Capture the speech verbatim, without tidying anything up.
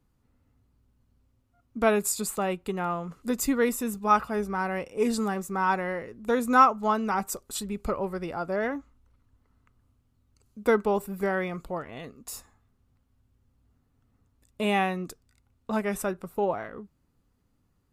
But it's just like, you know, the two races, Black Lives Matter, Asian Lives Matter, there's not one that should be put over the other. They're both very important. And like I said before,